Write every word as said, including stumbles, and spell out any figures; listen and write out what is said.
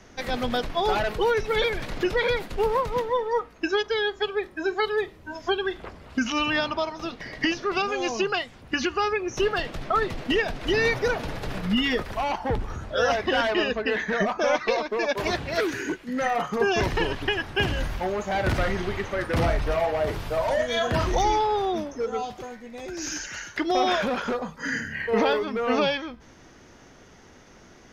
I got no mess. Oh, oh, he's right here. He's right here. Oh, he's right there in front of me. He's in front of me. He's in front of me. He's literally on the bottom of the. He's reviving oh. his teammate. He's reviving his teammate. Hurry. Yeah, yeah, yeah, get him. Yeah. Oh. I died, motherfucker. No. Almost had it, but he's weak as fuck. They're white. They're all white. They're all white. Oh. They're all throwing grenades. Come on. Revive him. Oh, no. Revive him.